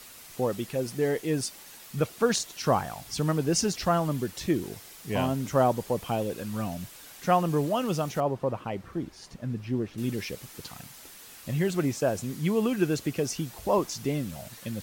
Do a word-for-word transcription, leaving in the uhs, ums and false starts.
for it, because there is the first trial. So remember, this is trial number two yeah. on trial before Pilate in Rome. Trial number one was on trial before the high priest and the Jewish leadership at the time. And here's what he says. And you alluded to this because he quotes Daniel in the